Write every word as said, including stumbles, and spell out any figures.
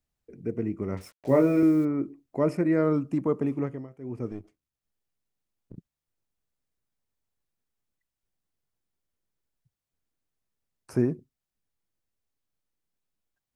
de películas. ¿Cuál, cuál sería el tipo de películas que más te gusta a ti? Sí.